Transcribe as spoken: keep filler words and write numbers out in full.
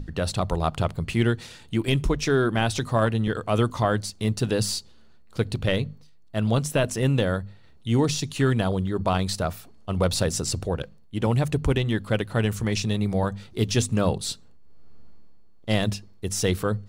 your desktop or laptop computer. You input your MasterCard and your other cards into this Click to Pay. And once that's in there, you are secure now when you're buying stuff on websites that support it. You don't have to put in your credit card information anymore. It just knows. And it's safer.